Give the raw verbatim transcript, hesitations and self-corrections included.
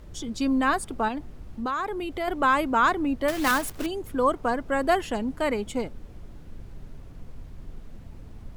Gymnast પણ બાર metre by બાર મીટરના spring floor પર પ્રદર્શન કરે છે.